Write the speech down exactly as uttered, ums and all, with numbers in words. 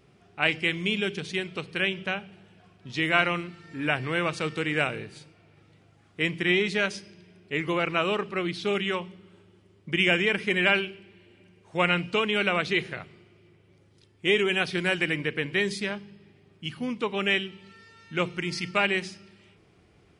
al que en mil ochocientos treinta llegaron las nuevas autoridades, entre ellas el gobernador provisorio brigadier general Juan Antonio Lavalleja, héroe nacional de la independencia, y junto con él los principales